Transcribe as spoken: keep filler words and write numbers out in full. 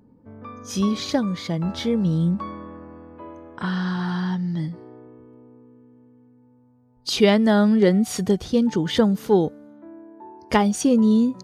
及圣神之名，阿们。全能仁慈的天主圣父，感谢您